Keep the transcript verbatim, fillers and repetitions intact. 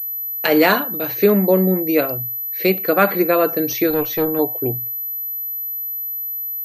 Allà va fer un bon mundial, fet que va cridar l'atenció del seu nou club.